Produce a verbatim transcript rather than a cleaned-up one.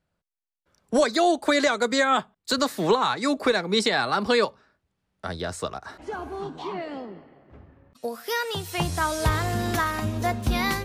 我又亏两个兵，真的服了，又亏两个明显男朋友啊，也死了。我和你飞到蓝蓝的天。